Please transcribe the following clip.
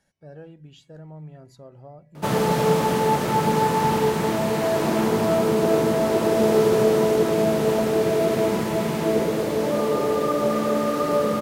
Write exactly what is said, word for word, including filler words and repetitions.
برای بیشتر ما میانسال‌ها این